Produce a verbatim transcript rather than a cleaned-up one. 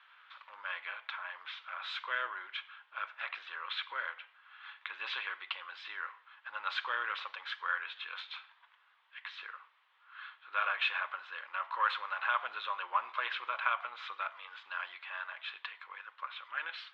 omega times uh, square root of x zero squared, because this here became a zero. And then the square root of something squared is just x zero. So that actually happens there. Now, of course, when that happens, there's only one place where that happens, so that means now you can actually take away the plus or minus.